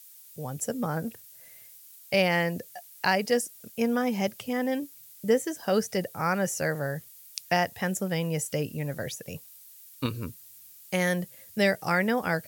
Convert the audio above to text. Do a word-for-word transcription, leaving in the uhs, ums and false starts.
once a month. And I just, in my headcanon, this is hosted on a server at Pennsylvania State University. Mm-hmm. And there are no archives